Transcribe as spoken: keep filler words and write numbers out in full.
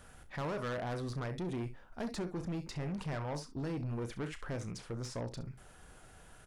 However, as was my duty, I took with me ten camels laden with rich presents for the Sultan.